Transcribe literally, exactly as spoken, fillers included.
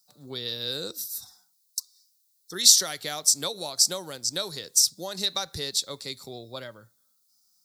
with three strikeouts, no walks, no runs, no hits, one hit by pitch. Okay, cool, whatever.